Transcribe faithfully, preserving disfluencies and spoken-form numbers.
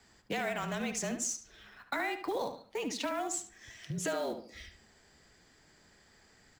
Yeah, right on. That makes sense. All right, cool. Thanks, Charles. So